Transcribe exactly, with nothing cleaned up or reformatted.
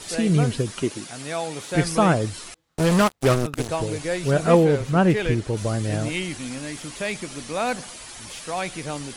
senior said Kitty. Besides, we're not young people, we're old married people by now. In the evening, and they shall take of the blood and strike it on the